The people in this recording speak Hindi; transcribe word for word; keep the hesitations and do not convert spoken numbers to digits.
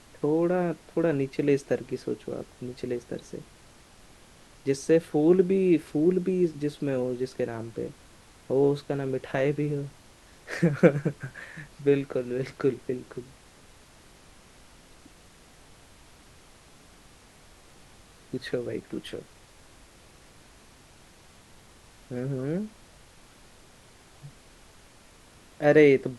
थोड़ा थोड़ा निचले स्तर की सोचो आप, निचले स्तर से, जिससे फूल भी फूल भी जिसमें हो, जिसके नाम पे हो, उसका नाम मिठाई भी हो। बिल्कुल बिल्कुल बिल्कुल। पूछो भाई पूछो। हम्म। अरे ये तो